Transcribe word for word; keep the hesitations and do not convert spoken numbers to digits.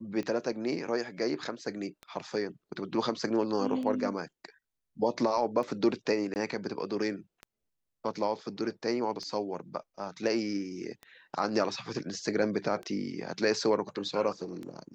بتلاتة جنيه رايح جاي بخمسة جنيه حرفيا، كنت بديله خمسة جنيه وقلنا انا هروح وارجع مم. معاك. واطلع اقعد بقى في الدور التاني لان هي كانت بتبقى دورين. اطلع اقعد في الدور التاني واقعد اصور بقى. هتلاقي عندي على صفحة الانستجرام بتاعتي هتلاقي الصور اللي كنت مصورها في